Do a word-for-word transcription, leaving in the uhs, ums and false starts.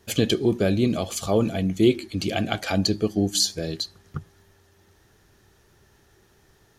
öffnete Oberlin auch Frauen einen Weg in die anerkannte Berufswelt.